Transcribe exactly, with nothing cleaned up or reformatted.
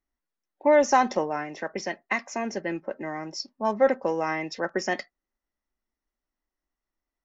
Horizontal lines represent axons of input neurons, while vertical lines represent